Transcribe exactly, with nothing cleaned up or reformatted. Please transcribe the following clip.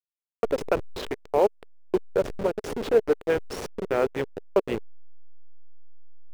das dann nicht gekauft und das humanistische Wilhelms Gymnasium in Berlin.